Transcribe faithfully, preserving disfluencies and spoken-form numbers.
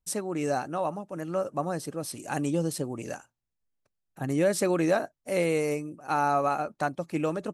seguridad, no, vamos a ponerlo, vamos a decirlo así, anillos de seguridad. Anillos de seguridad en a va- tantos kilómetros